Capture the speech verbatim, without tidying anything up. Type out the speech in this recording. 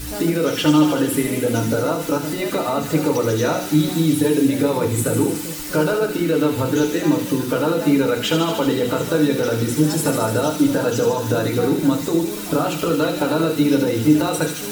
ತೀರ ರಕ್ಷಣಾ ಪಡೆ ಸೇರಿದ ನಂತರ ಪ್ರತ್ಯೇಕ ಆರ್ಥಿಕ ವಲಯ ಇ ಇ ಝೆಡ್ ನಿಗಾ ವಹಿಸಲು ಕಡಲ ತೀರದ ಭದ್ರತೆ ಮತ್ತು ಕಡಲ ತೀರ ರಕ್ಷಣಾ ಪಡೆಯ ಕರ್ತವ್ಯಗಳಲ್ಲಿ ಸೂಚಿಸಲಾದ ಇತರ ಜವಾಬ್ದಾರಿಗಳು ಮತ್ತು ರಾಷ್ಟ್ರದ ಕಡಲ ತೀರದ ಹಿತಾಸಕ್ತಿ